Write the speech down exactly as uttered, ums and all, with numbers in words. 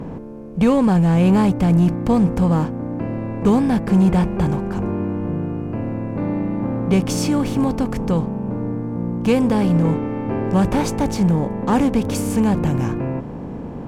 龍馬が描いた日本とはどんな国だったのか。歴史を紐解くと、現代の私たちのあるべき姿が